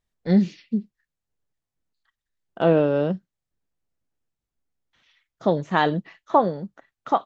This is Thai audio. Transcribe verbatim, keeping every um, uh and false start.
อืมเออของฉันของของ